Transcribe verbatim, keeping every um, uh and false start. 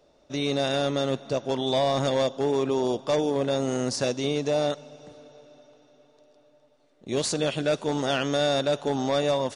الذين آمنوا اتقوا الله وقولوا قولا سديدا يصلح لكم أعمالكم ويغفر